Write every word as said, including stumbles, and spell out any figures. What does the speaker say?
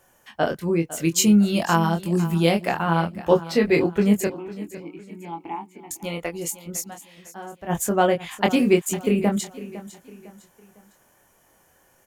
tvůj cvičení a tvůj věk a potřeby, úplně co jsi měla práci na směny, takže s tím jsme pracovali. A těch věcí, které tam